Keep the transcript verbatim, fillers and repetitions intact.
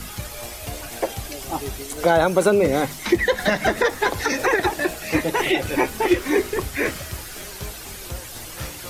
काय हम पसंद नहीं है